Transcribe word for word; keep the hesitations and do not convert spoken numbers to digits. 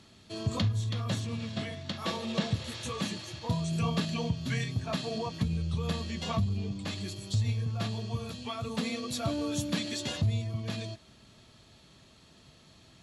Coach, y'all shooting big. I don't know what they told you. All stars doing big. Couple up in the club, he popping them kickers. See a lava wood bottle, he on top of the speakers. Me and